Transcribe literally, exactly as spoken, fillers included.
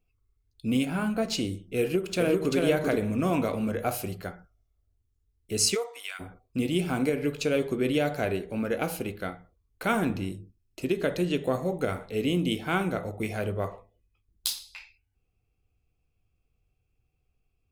Nihanga ki eririkukira rikubiri akare munonga omuri Afrika? Ethiopia niryo ihanga eririkukira rikubiri akare omuri Afrika kandi tirikategekwahoga erindi ihanga okwiharibaho.